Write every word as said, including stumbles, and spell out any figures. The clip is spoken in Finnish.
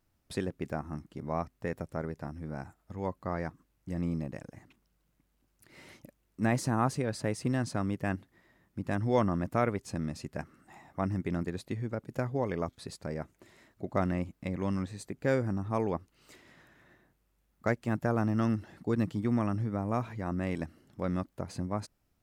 Sille pitää hankkia vaatteita, tarvitaan hyvää ruokaa ja, ja niin edelleen. Näissä asioissa ei sinänsä ole mitään, mitään huonoa, me tarvitsemme sitä. Vanhempina on tietysti hyvä pitää huoli lapsista ja kukaan ei, ei luonnollisesti köyhänä halua. Kaikkiaan tällainen on kuitenkin Jumalan hyvä lahjaa meille. Voimme ottaa sen vastaan.